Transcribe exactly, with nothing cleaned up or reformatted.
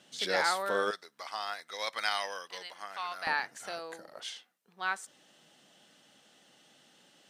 Take just an hour. further behind, go up an hour or go and then behind fall an hour. back. So oh, gosh. last